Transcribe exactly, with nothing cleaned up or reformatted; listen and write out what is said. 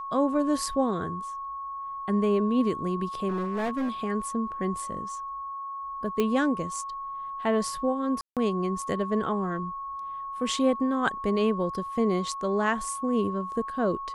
over the swans, and they immediately became eleven handsome princes. But the youngest had a swan's wing instead of an arm, for she had not been able to finish the last sleeve of the coat.